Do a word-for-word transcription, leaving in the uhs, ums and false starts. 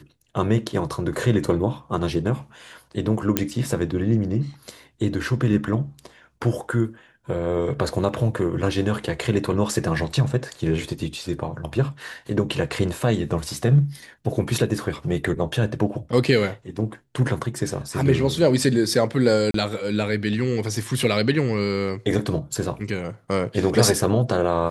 un mec qui est en train de créer l'étoile noire, un ingénieur. Et donc l'objectif, ça va être de l'éliminer et de choper les plans pour que... euh, parce qu'on apprend que l'ingénieur qui a créé l'étoile noire, c'était un gentil en fait, qui a juste été utilisé par l'Empire. Et donc il a créé une faille dans le système pour qu'on puisse la détruire, mais que l'Empire était pas au courant. Ok, ouais. Et donc toute l'intrigue, c'est ça. C'est Ah, mais je m'en de... souviens, oui, c'est le- c'est un peu la, la, la rébellion. Enfin, c'est fou sur la rébellion. euh. Exactement, c'est ça. Ok, ouais. Ouais. Et donc là, Bah, c'est récemment, t'as la,